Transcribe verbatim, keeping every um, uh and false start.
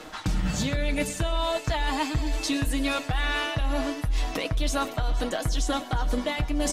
You're a good soldier, choosing your battle. Pick yourself up and dust yourself off and back in the